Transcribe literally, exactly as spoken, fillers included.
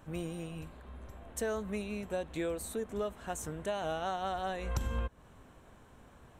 me, tell me that your sweet love hasn't died.